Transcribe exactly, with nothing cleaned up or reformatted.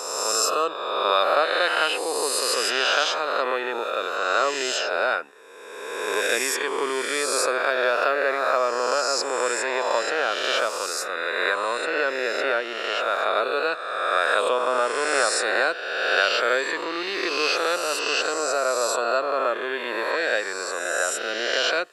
كشف خصوصية أشهر تمويل مختلفة أو نیستند. ریسک بلوغی دو سال پنجاه در این خبرنامه از مبارزه خاطر ارتش افغانستان و اقدامات امنیتی این کشور خبر داده و خطاب به مردم می‌افزاید در شرایط کنونی که دشمن از کشتن و ضرر رساندن به مردم بی‌دفاع غیر نظامی دست نمی‌کشد